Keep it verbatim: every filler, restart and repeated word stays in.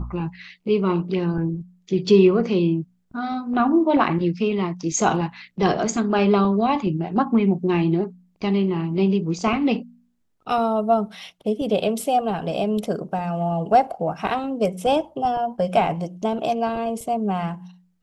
hoặc là đi vào giờ chiều chiều á thì nó nóng, với lại nhiều khi là chị sợ là đợi ở sân bay lâu quá thì lại mất nguyên một ngày nữa, cho nên là nên đi buổi sáng đi. Ờ, vâng, thế thì để em xem nào, để em thử vào web của hãng Vietjet ờ, với cả Vietnam Airlines xem là